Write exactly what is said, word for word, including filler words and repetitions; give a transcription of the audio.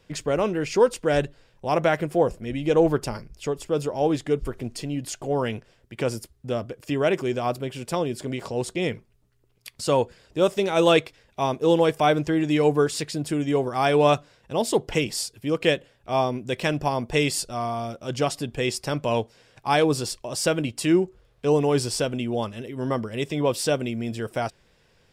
big spread under. Short spread, a lot of back and forth. Maybe you get overtime. Short spreads are always good for continued scoring because it's the theoretically the odds makers are telling you it's going to be a close game. So the other thing I like, um, Illinois five and three to the over, six and two to the over Iowa, and also pace. If you look at um, the KenPom pace, uh, adjusted pace tempo, Iowa's a, a seventy-two, Illinois is a seventy-one. And remember, anything above seventy means you're fast.